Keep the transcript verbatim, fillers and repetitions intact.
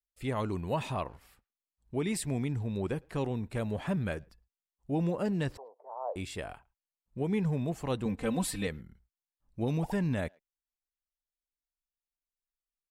فعل وحرف، والاسم منه مذكر كمحمد، ومؤنث كعائشة، ومنه مفرد كمسلم، ومثنى